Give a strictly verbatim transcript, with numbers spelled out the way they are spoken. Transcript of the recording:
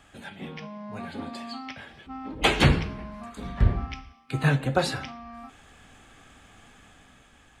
Yo también. Buenas noches. ¿Qué tal? ¿Qué pasa?